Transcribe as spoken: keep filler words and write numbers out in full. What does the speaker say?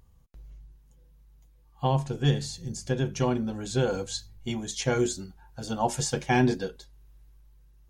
After this, instead of joining the reserves, he was chosen as an officer candidate.